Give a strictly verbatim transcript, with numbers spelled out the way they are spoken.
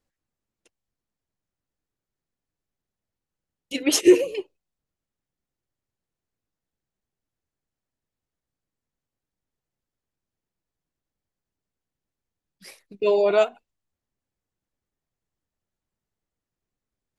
Girmiş. Doğru.